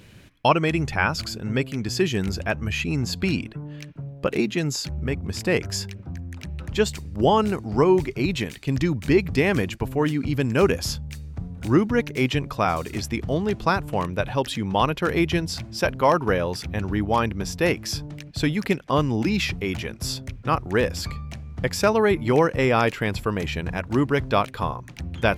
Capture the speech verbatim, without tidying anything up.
automating tasks and making decisions at machine speed. But agents make mistakes. Just one rogue agent can do big damage before you even notice. Rubrik Agent Cloud is the only platform that helps you monitor agents, set guardrails, and rewind mistakes, so you can unleash agents, not risk. Accelerate your A I transformation at rubrik dot com. That's